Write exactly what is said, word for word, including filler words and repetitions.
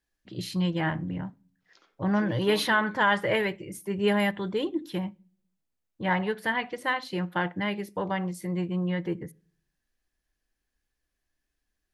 işine gelmiyor. Onun Çok zor yaşam ya. tarzı, evet, istediği hayat o değil ki. Yani yoksa herkes her şeyin farkında. Herkes babaannesini de dinliyor, dedi.